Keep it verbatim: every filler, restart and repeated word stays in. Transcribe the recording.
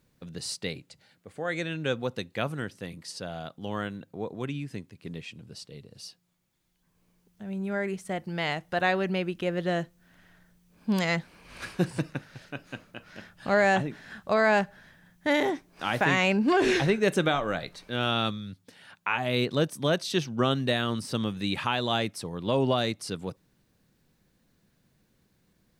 of the state. Before I get into what the governor thinks, uh, Lauren, what, what do you think the condition of the state is? I mean, you already said meh, but I would maybe give it a meh. or a, think, or a, eh, I fine. Think, I think that's about right. Um, I let's let's just run down some of the highlights or lowlights of what